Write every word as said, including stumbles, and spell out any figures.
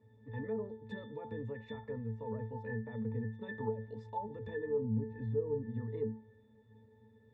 and metal to weapons like shotguns, assault rifles, and fabricated sniper rifles, all depending on which zone you're in.